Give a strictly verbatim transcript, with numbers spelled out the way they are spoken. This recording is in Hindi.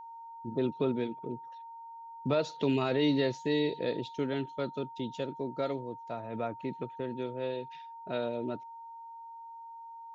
बिल्कुल बिल्कुल। बस तुम्हारे ही जैसे स्टूडेंट पर तो टीचर को गर्व होता है, बाकी तो फिर जो है अ,